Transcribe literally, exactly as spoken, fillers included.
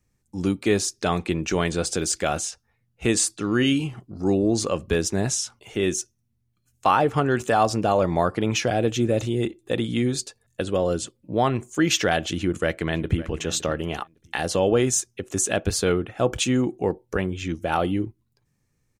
Lucas Duncan joins us to discuss his three rules of business, his five hundred thousand dollars marketing strategy that he that he used, as well as one free strategy he would recommend to people just starting out. As always, if this episode helped you or brings you value,